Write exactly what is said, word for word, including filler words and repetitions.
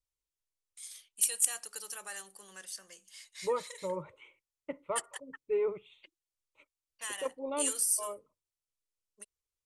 E se eu disser a tu que eu tô trabalhando com números também? Boa sorte. Vá com Deus. Eu tô Cara, pulando eu sou. fora.